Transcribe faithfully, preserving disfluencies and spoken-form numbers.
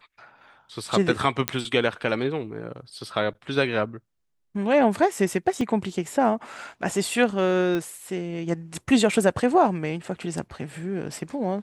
Ce sera J'ai... peut-être un peu plus galère qu'à la maison, mais euh, ce sera plus agréable. Ouais, en vrai, c'est c'est pas si compliqué que ça, hein. Bah, c'est sûr, euh, c'est... il y a d- plusieurs choses à prévoir, mais une fois que tu les as prévues, euh, c'est bon, hein.